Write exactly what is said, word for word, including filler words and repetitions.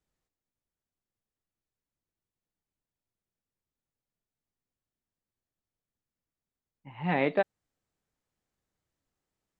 হ্যাঁ, এটা